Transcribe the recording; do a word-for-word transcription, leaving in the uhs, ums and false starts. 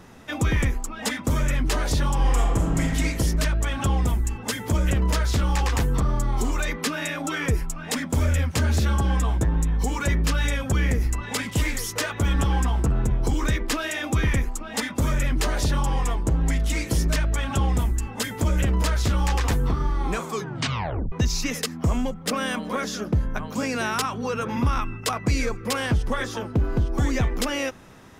We putting pressure on them. We keep stepping on them. We putting pressure on them. Who they playing with? We putting pressure on them. Who they playing with? We keep stepping on them. Who they playing with? We putting pressure on them. We keep stepping on them. We putting pressure on them. Never the shit. I'm applying pressure. I clean her out with a mop. I be applying pressure. Who y'all playing?